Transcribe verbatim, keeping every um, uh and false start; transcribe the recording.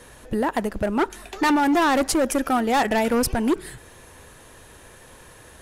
இல்லை. அதுக்கப்புறமா நம்ம வந்து அரைச்சி வச்சுருக்கோம் இல்லையா, ட்ரை ரோஸ்ட் பண்ணி